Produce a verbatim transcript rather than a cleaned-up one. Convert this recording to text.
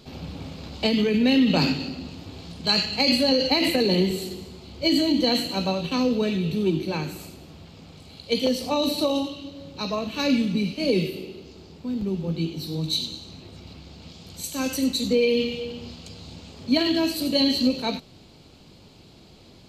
And remember that excellence isn't just about how well you do in class. It is also about how you behave when nobody is watching. Starting today, younger students look up